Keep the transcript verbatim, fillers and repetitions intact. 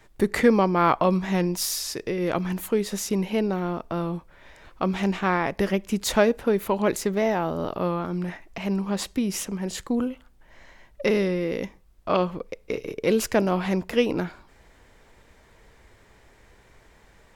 bekymre mig om, hans, øh, om han fryser sine hænder, og om han har det rigtige tøj på i forhold til vejret, og om han nu har spist, som han skulle. Øh, og øh, elsker, når han griner.